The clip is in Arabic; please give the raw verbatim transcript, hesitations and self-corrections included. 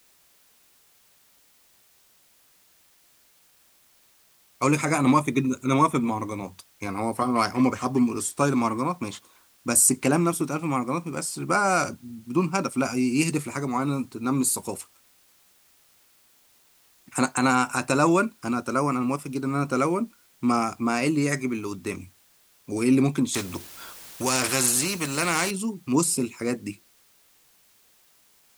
اقول لك حاجه، انا موافق جدا، انا موافق بالمهرجانات. يعني هو فعلا هم بيحبوا ستايل المهرجانات، ماشي. بس الكلام نفسه اتقال في المهرجانات بس بقى بدون هدف، لا يهدف لحاجه معينه تنمي الثقافه. انا انا اتلون انا اتلون انا موافق جدا ان انا اتلون مع مع ايه اللي يعجب اللي قدامي، وايه اللي ممكن يشده، واغذيه باللي انا عايزه وسط الحاجات دي.